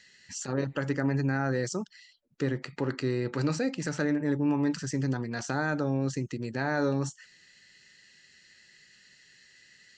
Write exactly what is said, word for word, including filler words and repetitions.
sabe prácticamente nada de eso, pero que porque, pues no sé, quizás alguien en algún momento se sienten amenazados, intimidados.